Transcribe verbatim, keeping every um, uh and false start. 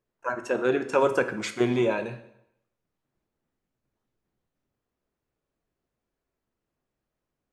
Tabii tabii öyle bir tavır takınmış belli yani.